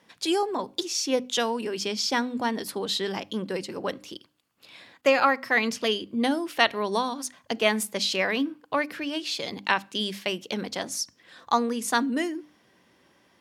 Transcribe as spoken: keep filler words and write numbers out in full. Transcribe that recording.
只有某一些州有一些相关的措施来应对这个问题。There are currently no federal laws against the sharing or creation of deepfake images. Only some move